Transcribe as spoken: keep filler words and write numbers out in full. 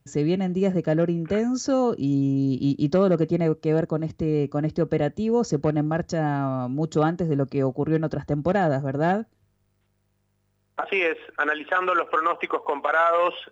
se vienen días de calor intenso y, y, y todo lo que tiene que ver con este, con este operativo se pone en marcha mucho antes de lo que ocurrió en otras temporadas, ¿verdad? Así es, analizando los pronósticos comparados